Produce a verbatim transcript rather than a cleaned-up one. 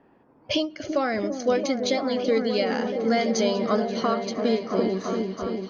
Pink foam floated gently through the air, landing on parked vehicles.